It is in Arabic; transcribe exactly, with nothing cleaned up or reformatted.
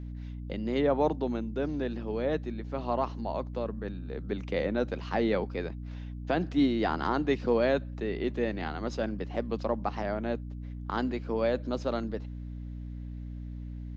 ان هي برضه من ضمن الهوايات اللي فيها رحمة اكتر بال... بالكائنات الحية وكده. فانت يعني عندك هوايات ايه تاني؟ يعني مثلا بتحب تربي حيوانات؟ عندك هوايات مثلا